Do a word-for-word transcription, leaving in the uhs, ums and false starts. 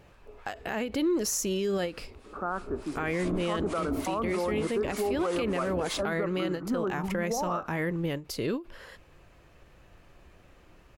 I, I didn't see, like, Iron Man in theaters or anything. I feel like I never watched Iron Man until after I saw Iron Man two.